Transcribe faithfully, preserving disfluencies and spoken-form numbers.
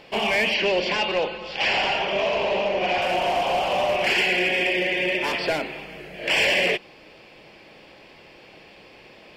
شو صبرو احسن